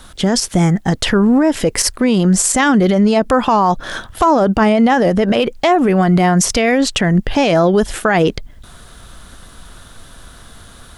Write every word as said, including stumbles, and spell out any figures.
Just then, a terrific scream sounded in the upper hall, followed by another that made everyone downstairs turn pale with fright.